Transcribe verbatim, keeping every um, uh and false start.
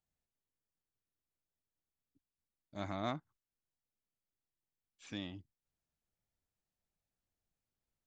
Aham, sim.